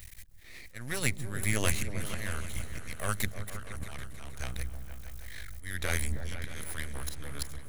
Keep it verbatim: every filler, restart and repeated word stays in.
and really to reveal a hidden hierarchy in the architecture of modern compounding. We are diving deep into the frameworks known as the